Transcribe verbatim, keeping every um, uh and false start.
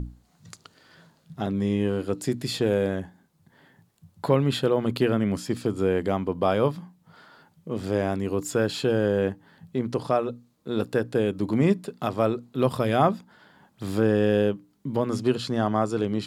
אני רציתי שכל מי שלא מכיר, אני מוסיף את זה גם בביוב, ואני רוצה שאם תוכל לתת דוגמית, אבל לא חייב, ובוא נסביר שנייה מה זה למי